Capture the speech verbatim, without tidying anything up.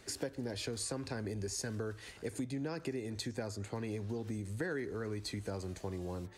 Expecting that show sometime in December. If we do not get it in two thousand twenty, it will be very early two thousand twenty-one.